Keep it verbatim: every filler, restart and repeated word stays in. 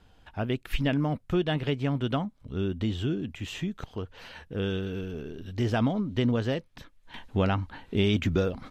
avec finalement peu d'ingrédients dedans, euh, des œufs, du sucre, euh, des amandes, des noisettes, voilà, et du beurre.